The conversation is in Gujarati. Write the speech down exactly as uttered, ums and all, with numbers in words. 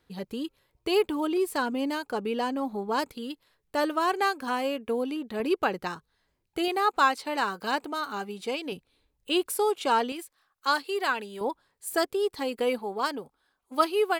હતી તે ઢોલી સામેના કબીલાનો હોવાથી તલવારના ઘાએ ઢોલી ઢળી પડતાં તેના પાછળ આઘાતમાં આવી જઈને એકસો ચાલીસ આહીરાણીઓ સતી થઈ ગઈ હોવાનું વહીવટ